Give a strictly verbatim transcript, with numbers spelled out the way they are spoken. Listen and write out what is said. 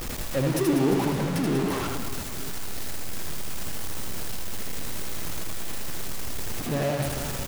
É muito louco, é muito louco. É.